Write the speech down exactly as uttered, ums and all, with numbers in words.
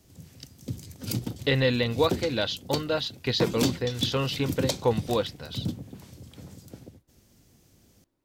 En el lenguaje las ondas que se producen son siempre compuestas.